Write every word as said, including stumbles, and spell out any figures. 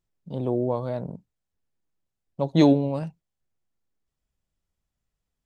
ไม่รู้ว่ะเพื่อนนกยูงวะ